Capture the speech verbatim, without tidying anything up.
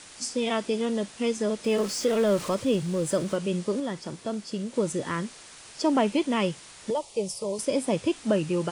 Strategic Pressure theo Shiller có thể mở rộng và bền vững là trọng tâm chính của dự án. Trong bài viết này, blog tiền số sẽ giải thích bảy điều